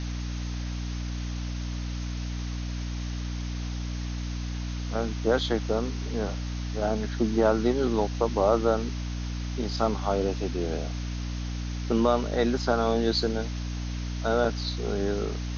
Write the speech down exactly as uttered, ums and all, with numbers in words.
Evet, gerçekten ya, yani şu geldiğimiz nokta bazen insan hayret ediyor ya. Bundan elli sene öncesinin, evet,